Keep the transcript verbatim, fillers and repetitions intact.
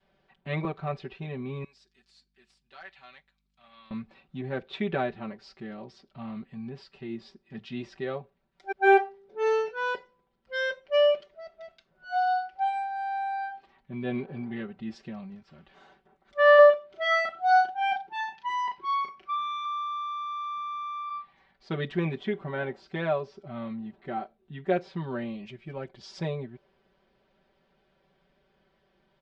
Anglo-concertina means it's it's diatonic. Um, you have two diatonic scales. Um, in this case, a G scale. And then and we have a D scale on the inside. So between the two chromatic scales, um, you've got you've got some range. If you like to sing, if you're